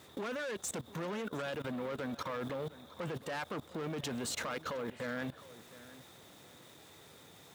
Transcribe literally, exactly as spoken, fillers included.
Whether it's the brilliant red of a northern cardinal or the dapper plumage of this tricolored heron,